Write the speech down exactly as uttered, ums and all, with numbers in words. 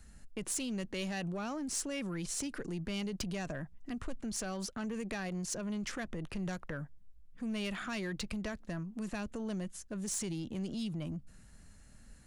It seemed that they had, while in slavery, secretly banded together and put themselves under the guidance of an intrepid conductor, whom they had hired to conduct them without the limits of the city in the evening.